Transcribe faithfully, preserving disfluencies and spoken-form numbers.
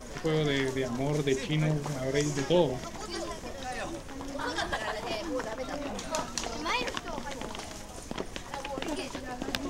Un juego de, de amor, de chinos, ahora hay de todo.